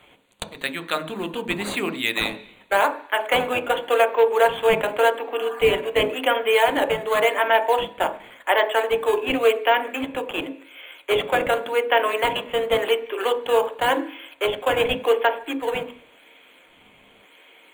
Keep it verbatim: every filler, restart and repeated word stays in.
Eta jo kantu loto bedezi hori ere. Ba, Azkaingo ikastolako gurasoek antolatuko dute elduden igandean abenduaren hamabosta, arratsaldeko hiruetan biztokin. Eskual kantuetan oinarritzen den loto hortan, eskual herriko zazpi provintzi